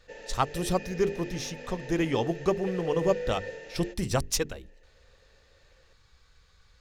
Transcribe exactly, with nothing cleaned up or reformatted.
ছাত্রছাত্রীদের প্রতি শিক্ষকদের এই অবজ্ঞাপূর্ণ মনোভাবটা সত্যি যাচ্ছেতাই।